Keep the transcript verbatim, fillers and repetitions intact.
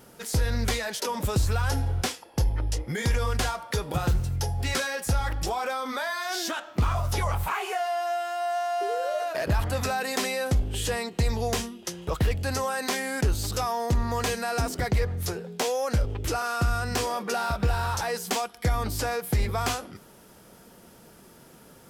Sind wie ein stumpfes Land, müde und abgebrannt. Die Welt sagt, what a man. Shut mouth, you're a fire. Er dachte, Wladimir schenkt ihm Ruhm, doch kriegte nur ein müdes Raum. Und in Alaska-Gipfel ohne Plan, nur bla bla, Eis, Wodka und Selfie waren